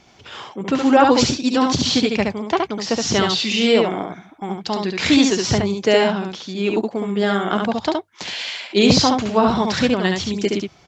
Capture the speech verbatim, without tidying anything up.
On peut vouloir aussi identifier les cas contacts, donc ça c'est un sujet en, en temps de crise sanitaire qui est ô combien important, et sans pouvoir rentrer dans l'intimité des